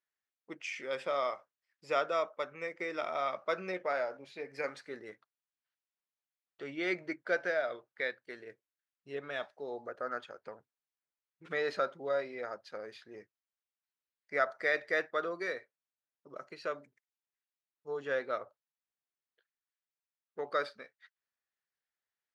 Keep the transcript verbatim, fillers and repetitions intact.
कुछ ऐसा ज़्यादा पढ़ने के ला पढ़ नहीं पाया दूसरे एग्ज़ाम्स के लिए। तो ये एक दिक्कत है अब कैट के लिए, ये मैं आपको बताना चाहता हूँ। मेरे साथ हुआ है ये हादसा इसलिए कि आप कैट कैट पढ़ोगे, तो बाकी सब हो जाएगा, फ़ोकस नहीं